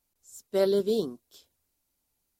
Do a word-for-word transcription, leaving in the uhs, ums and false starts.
Spelevink.